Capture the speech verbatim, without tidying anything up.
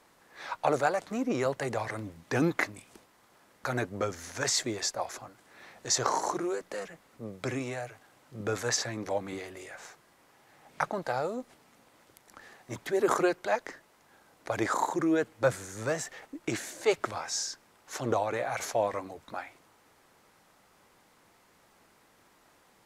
Alhoewel ek nie die hele tyd daaraan dink nie, kan ek bewus wees daarvan, is 'n groter, breër bewussyn waarmee jy leef. Ek onthou, die tweede groot plek, wat die groot bewus effek was van daardie ervaring op my.